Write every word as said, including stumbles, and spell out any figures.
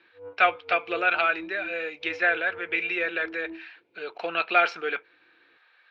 Tab tablalar halinde, eee, gezerler ve belli yerlerde, eee, konaklarsın böyle